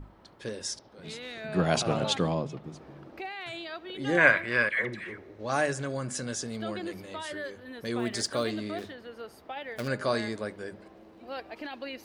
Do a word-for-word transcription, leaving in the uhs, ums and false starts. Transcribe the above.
Pissed. Grasping at straws at this point. Okay, open your door. Yeah, yeah. Why has no one sent us any more nicknames for you? Maybe we just call you. I'm gonna call you like the. Look, I cannot believe